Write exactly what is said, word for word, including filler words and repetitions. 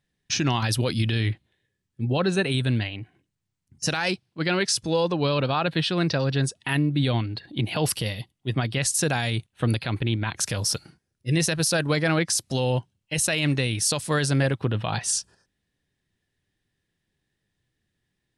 revolutionize what you do. And what does it even mean? Today, we're going to explore the world of artificial intelligence and beyond in healthcare with my guest today from the company Max Kelsen. In this episode, we're going to explore S A M D, software as a medical device,